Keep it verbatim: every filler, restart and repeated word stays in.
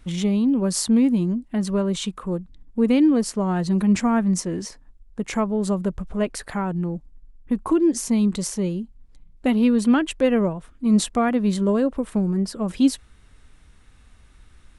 Jean was smoothing as well as she could, with endless lies and contrivances, the troubles of the perplexed cardinal, who couldn't seem to see that he was much better off in spite of his loyal performance of his